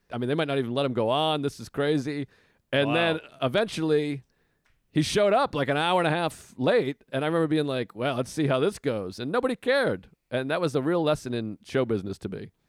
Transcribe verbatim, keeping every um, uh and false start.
I mean, they might not even let him go on. This is crazy. And wow. then eventually he showed up like an hour and a half late. And I remember being like, well, let's see how this goes. And nobody cared. And that was a real lesson in show business to me.